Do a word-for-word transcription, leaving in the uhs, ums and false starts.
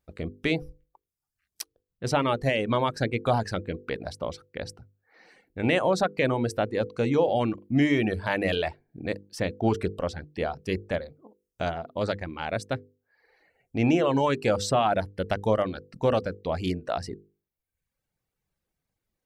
ja sanoo, että hei, mä maksankin kahdeksankymmentä tästä osakkeesta. Ja ne osakkeenomistajat, jotka jo on myynyt hänelle ne, se kuusikymmentä prosenttia Twitterin ää, osakemäärästä, niin niillä on oikeus saada tätä korotettua hintaa siitä.